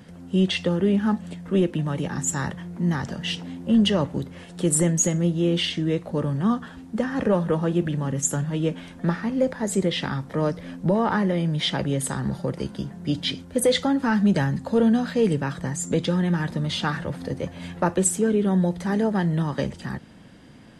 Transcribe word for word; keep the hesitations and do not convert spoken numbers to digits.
هیچ دارویی هم روی بیماری اثر نداشت. اینجا بود که زمزمه شیوع کرونا در راهروهای بیمارستان‌های محل پذیرش افراد با علائمی شبیه سرماخوردگی پیچید. پزشکان فهمیدند کرونا خیلی وقت است به جان مردم شهر افتاده و بسیاری را مبتلا و ناقل کرد.